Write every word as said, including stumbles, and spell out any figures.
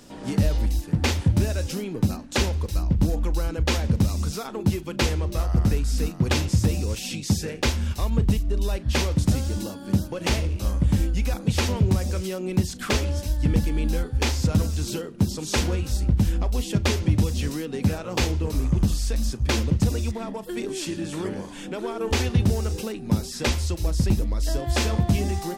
You're everything that I dream about, talk about, walk around and brag about. Cause I don't give a damn about what they say, what he say or she say. I'm addicted like drugs to your loving. But hey, you got me strung like I'm young and it's crazy. You're making me nervous, I don't deserve this, I'm Swayze. I wish I could be, but you really got a hold on me with your sex appeal. I'm telling you how I feel, shit is real. Now I don't really wanna play myself, so I say to myself, self, get a grip